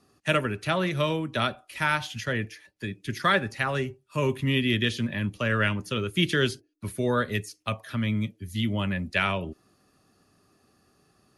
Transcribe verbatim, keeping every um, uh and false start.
Head over to tally ho dot cash to try to, to try the Tally Ho Community Edition and play around with some of the features before its upcoming V one and DAO.